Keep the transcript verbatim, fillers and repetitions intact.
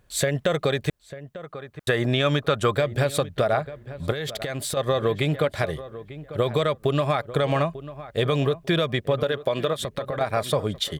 Centre କରିଥି centre କରିଥି ଯାଇ ନିୟମିତ ଯୋଗାଭ୍ୟାସ ଦ୍ୱାରା ବ୍ରେଷ୍ଟ କ୍ୟାନ୍ସରର ରୋଗୀଙ୍କଠାରେ ରୋଗର ପୁନଃ ଆକ୍ରମଣ ଏବଂ ମୃତ୍ୟୁର ବିପଦରେ ପନ୍ଦର ଶତକଡ଼ା ହ୍ରାସ ହୋଇଛି ।